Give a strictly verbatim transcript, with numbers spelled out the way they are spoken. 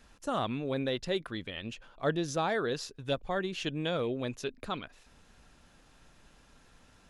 Some, when they take revenge, are desirous the party should know whence it cometh.